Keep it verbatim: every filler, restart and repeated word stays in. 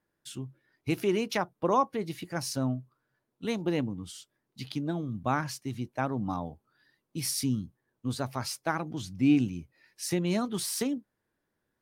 referente à própria edificação, lembremos-nos de que não basta evitar o mal, e sim nos afastarmos dele, semeando sempre